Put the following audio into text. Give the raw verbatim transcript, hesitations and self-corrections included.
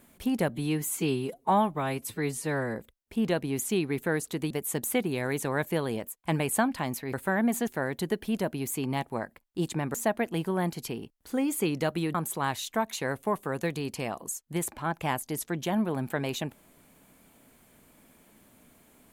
P W C, all rights reserved. P W C refers to the its subsidiaries or affiliates and may sometimes refer as referred to the P W C network. Each member is a separate legal entity. Please see w dot com slash structure for further details. This podcast is for general information.